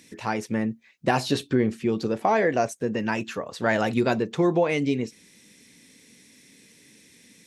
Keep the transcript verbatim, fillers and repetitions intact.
advertisement, that's just pouring fuel to the fire. That's the, the nitros, right? Like you got the turbo engine is